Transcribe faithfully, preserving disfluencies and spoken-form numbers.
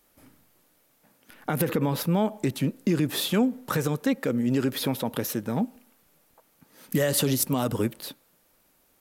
Un tel commencement est une irruption présentée comme une irruption sans précédent. Il y a un surgissement abrupt.